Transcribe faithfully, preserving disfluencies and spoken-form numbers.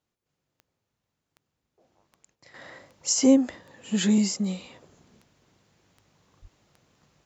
семь жизней